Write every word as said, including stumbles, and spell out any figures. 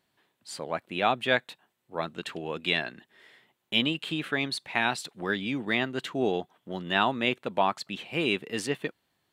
Select the object, run the tool again. Any keyframes passed where you ran the tool will now make the box behave as if it